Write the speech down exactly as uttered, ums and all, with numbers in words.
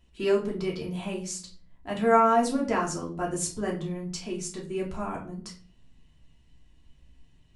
He opened it in haste, and her eyes were dazzled by the splendor and taste of the apartment.